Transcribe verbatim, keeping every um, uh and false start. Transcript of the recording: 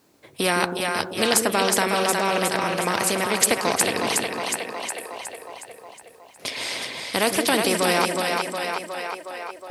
Ja, ja millaista valtaa me ollaan valmiita antamaan esimerkiksi tekoälylle. Rekrytointiin voi